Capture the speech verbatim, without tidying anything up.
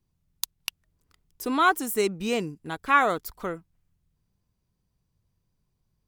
Tomatoes ebien na carrot kor.